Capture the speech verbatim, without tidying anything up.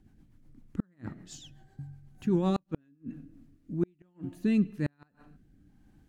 Perhaps. Too often we don't think that